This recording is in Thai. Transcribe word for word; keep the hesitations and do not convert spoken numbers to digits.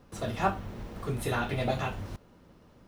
สวัสดีครับคุณศิลาเป็นไงบ้างครับ